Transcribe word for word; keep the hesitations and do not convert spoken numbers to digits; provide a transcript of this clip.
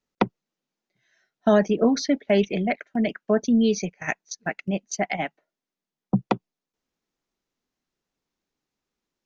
Hardy also played electronic body music acts like Nitzer Ebb.